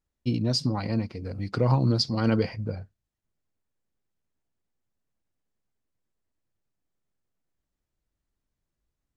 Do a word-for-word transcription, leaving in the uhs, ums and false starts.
في ناس معينة كده بيكرهها وناس معينة بيحبها.